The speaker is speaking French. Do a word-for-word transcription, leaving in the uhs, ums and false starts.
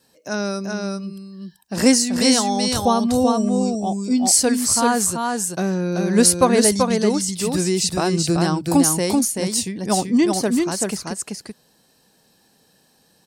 Euh, euh, résumer en, en trois mots, trois mots ou en une en seule une phrase, phrase euh, le sport, le et, la sport libido, et la libido, si tu devais, si je sais pas, nous donner un conseil, conseil là-dessus, là-dessus, en une, une seule, une phrase, seule qu'est-ce phrase, que, qu'est-ce que